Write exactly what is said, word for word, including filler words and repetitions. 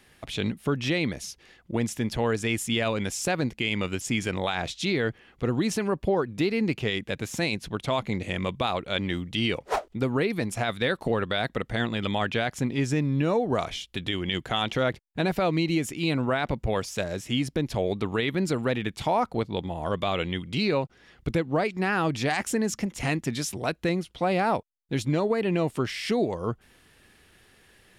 option for Jameis. Winston tore his A C L in the seventh game of the season last year, but a recent report did indicate that the Saints were talking to him about a new deal. The Ravens have their quarterback, but apparently Lamar Jackson is in no rush to do a new contract. N F L Media's Ian Rappaport says he's been told the Ravens are ready to talk with Lamar about a new deal, but that right now Jackson is content to just let things play out. There's no way to know for sure,